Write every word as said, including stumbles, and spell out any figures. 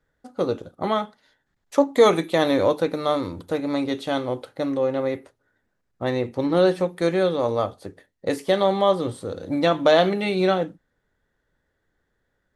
kalır. Ama çok gördük yani o takımdan bu takıma geçen, o takımda oynamayıp hani bunları da çok görüyoruz valla artık. Eskiden olmaz mısın? Ya Bayern Münih yine